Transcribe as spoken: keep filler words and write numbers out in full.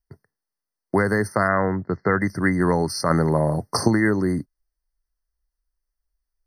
where they found the thirty-three-year-old son-in-law clearly